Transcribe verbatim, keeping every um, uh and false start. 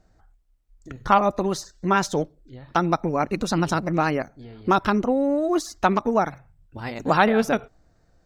Yeah. Kalau terus masuk yeah. tanpa keluar itu sangat-sangat berbahaya. Yeah, yeah. Makan terus tanpa keluar. Bahaya. Bahaya Ustaz.